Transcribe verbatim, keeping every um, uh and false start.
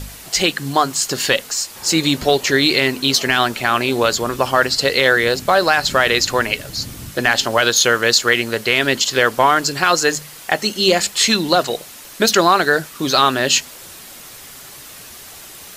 take months to fix. C V Poultry in eastern Allen County was one of the hardest hit areas by last Friday's tornadoes. The National Weather Service rating the damage to their barns and houses at the E F two level. Mister Loniger, who's Amish,